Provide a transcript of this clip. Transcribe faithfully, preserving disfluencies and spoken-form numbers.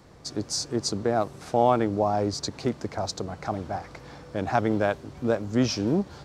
It's, it's about finding ways to keep the customer coming back and having that, that vision